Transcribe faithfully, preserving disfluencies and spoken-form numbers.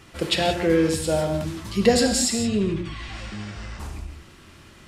The chapter is, um, he doesn't seem